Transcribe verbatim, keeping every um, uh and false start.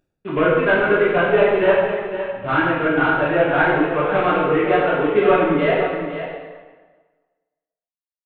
ಬಡ್ತಿ ತಂತ್ರದಲ್ಲಿ ಕತ್ಲೆ ಹಾಕಿದೆ. ಧಾನ್ಯಗಳನ್ನ ಸರಿಯಾಗಿ ನಾಟಿ ಸ್ಪರ್ಶ ಮಾಡೋದು ಹೇಗೆ ಅಂತ ಗೊತ್ತಿಲ್ವಾ ನಿಮ್ಗೆ?